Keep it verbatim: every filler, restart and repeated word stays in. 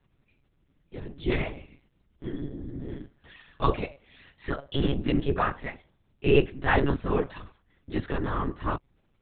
Young J. Mm-hmm. Okay, so एक दिन की बात है, एक डायनासोर था जिसका नाम था